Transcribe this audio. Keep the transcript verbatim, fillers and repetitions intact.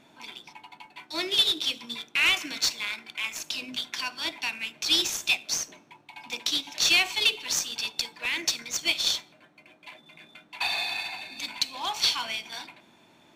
Only give me as much land as can be covered by my three steps. The king cheerfully proceeded to grant him his wish. The dwarf, however,